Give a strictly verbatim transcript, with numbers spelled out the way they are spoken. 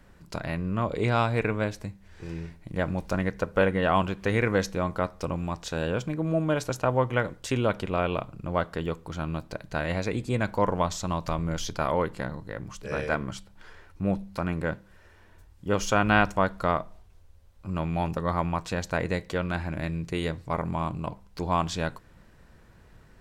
Mutta en ole ihan hirveästi. Mm. Ja, mutta niin, että Belgia on sitten hirveästi on katsonut matseja. Jos niin mun mielestä sitä voi kyllä sillakin lailla, no vaikka joku sanoo, että, että eihän se ikinä korvaa sanotaan myös sitä oikeaa kokemusta Ei. tai tämmöistä. Mutta niin kuin, jos sä näet vaikka, no montakohan matsia sitä itsekin on nähnyt, en tiedä, varmaan no tuhansia.